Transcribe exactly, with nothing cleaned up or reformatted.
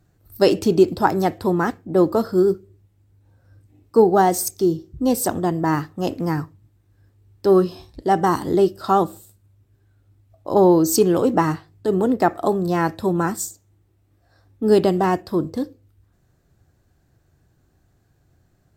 Vậy thì điện thoại nhặt Thomas đâu có hư. Kowalski nghe giọng đàn bà nghẹn ngào. Tôi là bà Lakoff. Ồ, xin lỗi bà, tôi muốn gặp ông nhà Thomas. Người đàn bà thổn thức.